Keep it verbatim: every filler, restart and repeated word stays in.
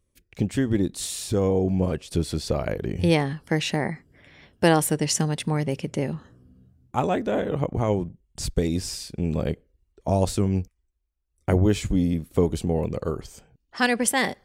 contributed so much to society. Yeah, for sure. But also there's so much more they could do. I like that, how, how space and like awesome. I wish we focused more on the earth. one hundred percent.